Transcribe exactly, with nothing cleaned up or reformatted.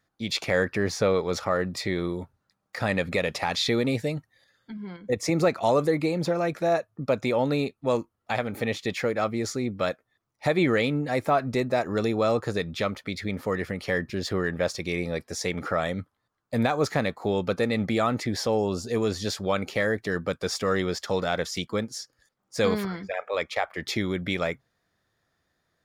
each character, so it was hard to kind of get attached to anything. Mm-hmm. It seems like all of their games are like that, but the only, well, I haven't finished Detroit, obviously, but Heavy Rain, I thought, did that really well because it jumped between four different characters who were investigating like the same crime. And that was kind of cool. But then in Beyond Two Souls, it was just one character, but the story was told out of sequence. So, mm. for example, like chapter two would be like